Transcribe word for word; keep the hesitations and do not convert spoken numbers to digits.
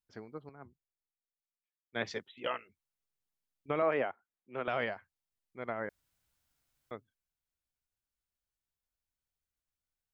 El segundo es una, una decepción. No la veía, no la veía, no la veía.